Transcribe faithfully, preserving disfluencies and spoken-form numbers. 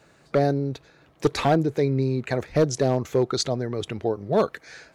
spend the time that they need kind of heads down focused on their most important work.